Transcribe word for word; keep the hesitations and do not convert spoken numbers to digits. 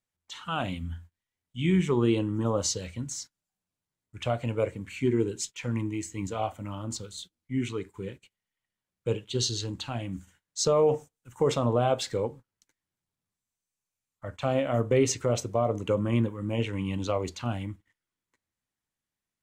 time, usually in milliseconds. We're talking about a computer that's turning these things off and on, so it's usually quick, but it just is in time. So, of course, on a lab scope, our time, our base across the bottom, the domain that we're measuring in, is always time.